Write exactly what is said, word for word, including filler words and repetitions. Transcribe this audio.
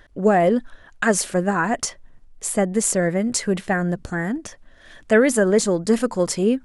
"Well, as for that," said the servant who had found the plant, "there is a little difficulty.